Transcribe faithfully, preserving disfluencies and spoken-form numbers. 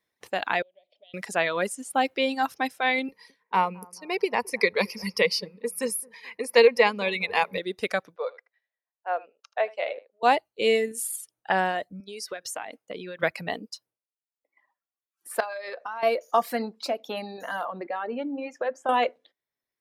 that I would recommend because I always just like being off my phone. Um, so maybe that's a good recommendation. It's just instead of downloading an app, maybe pick up a book. Um, okay, what is a news website that you would recommend? So I often check in uh, on the Guardian news website.